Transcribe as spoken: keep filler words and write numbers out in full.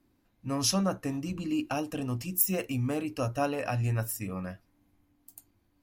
Non sono attendibili altre notizie in merito a tale alienazione.